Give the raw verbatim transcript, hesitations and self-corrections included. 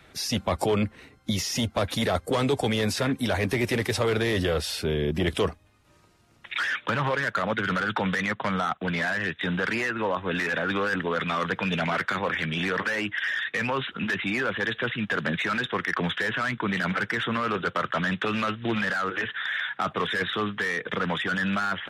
Zipacón y Zipaquirá. ¿Cuándo comienzan y la gente qué tiene que saber de ellas, eh, director? Bueno, Jorge, acabamos de firmar el convenio con la Unidad de Gestión de Riesgo bajo el liderazgo del gobernador de Cundinamarca, Jorge Emilio Rey. Hemos decidido hacer estas intervenciones porque, como ustedes saben, Cundinamarca es uno de los departamentos más vulnerables a procesos de remoción en masa,